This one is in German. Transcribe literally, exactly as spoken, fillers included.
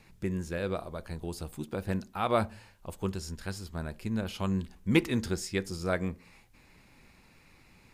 bin selber aber kein großer Fußballfan, aber aufgrund des Interesses meiner Kinder schon mit interessiert, sozusagen,